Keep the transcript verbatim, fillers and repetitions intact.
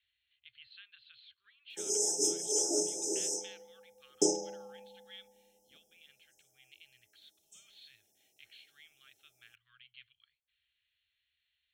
If you send us a screenshot of your five-star review at Matt HardyPod on Twitter or Instagram, you'll be entered to win in an exclusive Extreme Life of Matt Hardy giveaway.